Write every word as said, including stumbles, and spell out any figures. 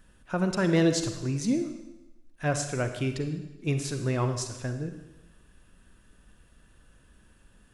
Haven't I managed to please you? Asked Rakitin, instantly almost offended.